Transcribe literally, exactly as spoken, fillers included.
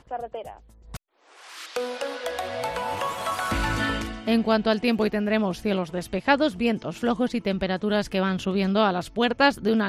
carreteras. En cuanto al tiempo, hoy tendremos cielos despejados, vientos flojos y temperaturas que van subiendo a las puertas de una